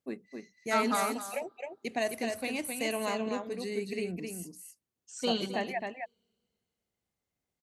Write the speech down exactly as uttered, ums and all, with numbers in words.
Fui. Fui. E aí uhum. eles foram, e parece e que eles conheceram, conheceram lá um grupo, grupo de gringos. gringos. Sim. Italiano.